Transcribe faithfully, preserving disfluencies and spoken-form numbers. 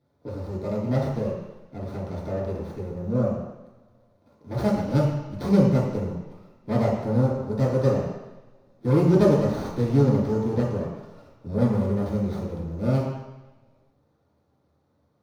ご説明いただきましてあの参加したわけですけれども、まさかね、いちねん経ってもまだこのごたごたがよりごたごたしているような状況だとは思いもありませんでしたけどもね。